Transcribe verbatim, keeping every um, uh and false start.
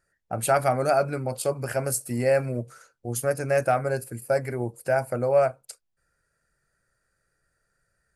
انا مش عارف اعملوها قبل الماتشات بخمس ايام و... وسمعت انها اتعملت في الفجر وبتاع، فاللي هو